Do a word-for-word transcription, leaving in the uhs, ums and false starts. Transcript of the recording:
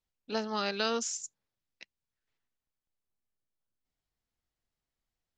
Las modelos,